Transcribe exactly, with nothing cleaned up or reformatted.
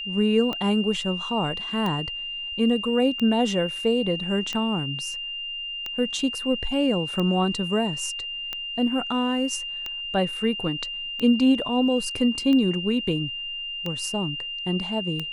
Real anguish of heart had, in a great measure, faded her charms. Her cheeks were pale from want of rest, and her eyes, by frequent, indeed almost continued weeping, were sunk and heavy.